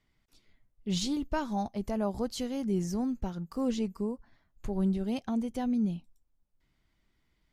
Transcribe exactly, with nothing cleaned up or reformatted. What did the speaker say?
Gilles Parent est alors retiré des ondes par Cogeco pour une durée indéterminée.